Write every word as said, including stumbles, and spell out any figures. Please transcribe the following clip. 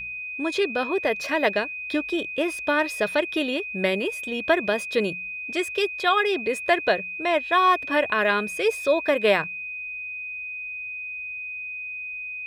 मुझे बहुत अच्छा लगा क्योंकि इस बार सफर के लिए मैंने स्लीपर बस चुनी, जिसके चौड़े बिस्तर पर मैं रात भर आराम से सो कर गया।